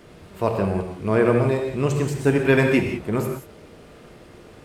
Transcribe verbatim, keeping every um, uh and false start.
Foarte mult. Noi românii nu știm să sărim preventiv. Că nu